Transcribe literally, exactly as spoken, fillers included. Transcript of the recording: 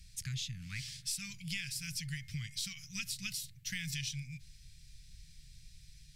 discussion. Like, so yes, that's a great point. So let's let's transition.